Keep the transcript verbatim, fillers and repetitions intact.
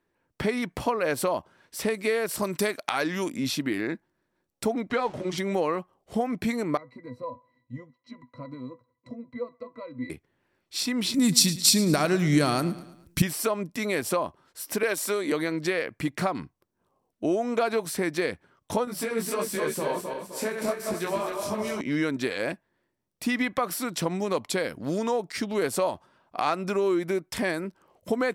페이펄에서 세계의 선택 알유 이십일, 통뼈 공식몰 홈핑 마켓에서 육즙 가득 통뼈 떡갈비, 심신이 지친 나를 위한 빗썸띵에서 스트레스 영양제 비캄, 온가족 세제 컨센서스에서 세탁세제와 섬유유연제, 티비박스 전문업체 우노큐브에서 안드로이드 텐 홈의